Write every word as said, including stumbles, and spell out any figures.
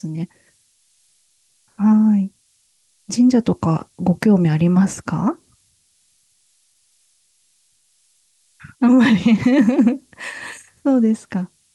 すね。はい。神社とかご興味ありますか？あんまりそうですか。